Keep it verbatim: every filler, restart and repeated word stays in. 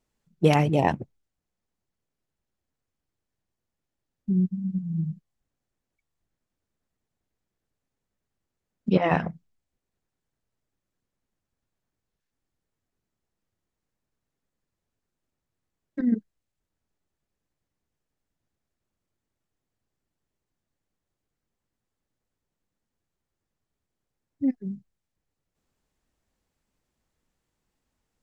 Dạ dạ. Ừm. Dạ. Ừm. Ừm.